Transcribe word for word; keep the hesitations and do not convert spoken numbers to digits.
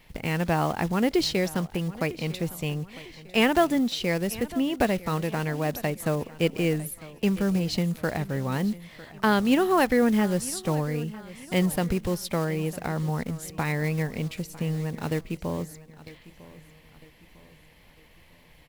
Annabelle, I wanted to share something quite interesting. Annabelle didn't share this with me, but I found it on her website, so it is information for everyone. Um, you know how everyone has a story, and some people's stories are more inspiring or interesting than other people's?